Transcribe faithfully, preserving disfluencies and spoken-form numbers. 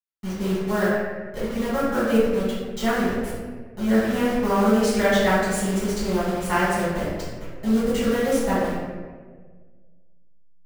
His big word, but he never forgave much Jonas. Her hands were already stretched out to seize his tail on his sides opened, and with a tremendous belly,